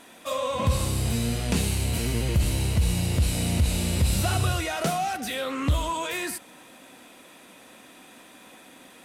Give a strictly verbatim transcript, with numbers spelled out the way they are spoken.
Забыл я родину.